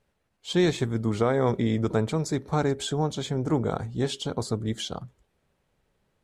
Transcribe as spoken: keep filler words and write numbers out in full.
Szyje się wydłużają i do tańczącej pary przyłącza się druga, jeszcze osobliwsza.